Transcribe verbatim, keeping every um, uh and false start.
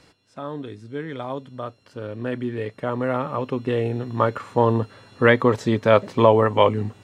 Sound is very loud, but uh, maybe the camera auto gain microphone records it at lower volume.